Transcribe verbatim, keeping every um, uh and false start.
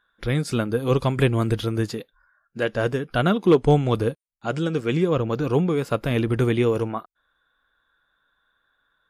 ட்ரெயின்ஸ்லேருந்து ஒரு கம்ப்ளைண்ட் வந்துட்டு இருந்துச்சு. தட் அது டனலுக்குள்ளே போகும்போது அதுலேருந்து வெளியே வரும்போது ரொம்பவே சத்தம் எழுப்பிட்டு வெளியே வருமா.